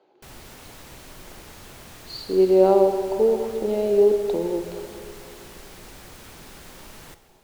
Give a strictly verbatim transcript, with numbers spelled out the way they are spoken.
сериал кухня ютуб